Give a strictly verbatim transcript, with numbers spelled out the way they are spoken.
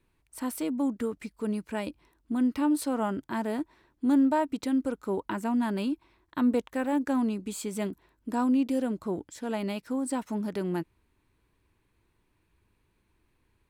सासे बौद्ध भिक्षुनिफ्राय मोनथाम शरण आरो मोनबा बिथोनफोरखौ आजावनानै, आम्बेडकरआ गावनि बिसिजों गावनि धोरोमखौ सोलायनायखौ जाफुंहोदोंमोन।